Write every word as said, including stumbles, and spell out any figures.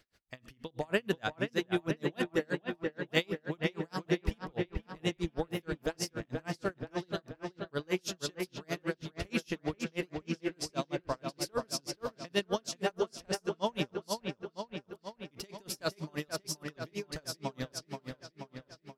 And people bought into that because they knew when they went there, they would be around good people, and they'd be worth their investment. And I started building up relationships, brand reputation, which made it easier to sell my products and services. And then once you have those testimonials, you take those testimonials, testimonials, video testimonials,